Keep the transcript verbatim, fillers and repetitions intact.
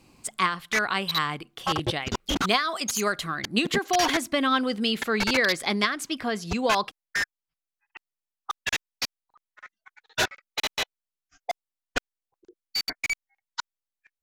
after I had K J. Now it's your turn. Nutrafol has been on with me for years, and that's because you all...